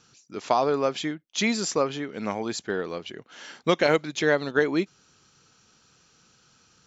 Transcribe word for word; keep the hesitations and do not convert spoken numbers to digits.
The Father loves you, Jesus loves you, and the Holy Spirit loves you. Look, I hope that you're having a great week.